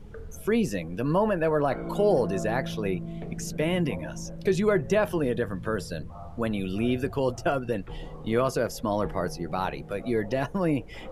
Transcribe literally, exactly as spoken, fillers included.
freezing. The moment that we're like cold is actually expanding us. Because you are definitely a different person when you leave the cold tub than you also have smaller parts of your body, but you're definitely